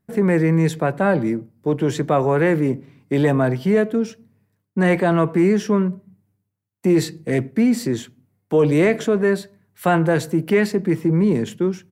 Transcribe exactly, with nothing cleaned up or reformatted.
καθημερινή σπατάλη που τους υπαγορεύει η λαιμαργία τους να ικανοποιήσουν τις επίσης πολυέξοδες φανταστικές επιθυμίες τους